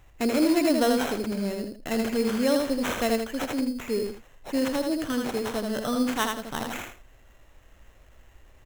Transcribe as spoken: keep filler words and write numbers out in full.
an inner devotion to him, and to reveal to the spread of Christian truth, she was wholly conscious of her own sacrifice.